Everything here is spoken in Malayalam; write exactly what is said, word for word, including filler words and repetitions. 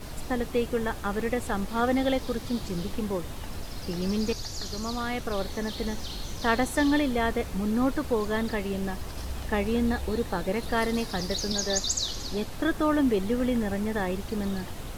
സ്ഥലത്തേക്കുള്ള അവരുടെ സംഭാവനകളെക്കുറിച്ചും ചിന്തിക്കുമ്പോൾ ടീമിൻ്റെ സുഗമമായ പ്രവർത്തനത്തിന് തടസ്സങ്ങളില്ലാതെ മുന്നോട്ടു പോകാൻ കഴിയുന്ന കഴിയുന്ന ഒരു പകരക്കാരനെ കണ്ടെത്തുന്നത് എത്രത്തോളം വെല്ലുവിളി നിറഞ്ഞതായിരിക്കുമെന്ന്